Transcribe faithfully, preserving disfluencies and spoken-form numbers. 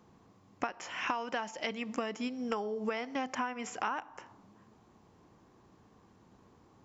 But how does anybody know when their time is up?